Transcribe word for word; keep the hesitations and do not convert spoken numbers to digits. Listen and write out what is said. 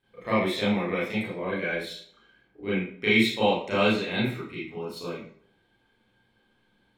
probably similar, but I think a lot of guys, when baseball does end for people, it's like,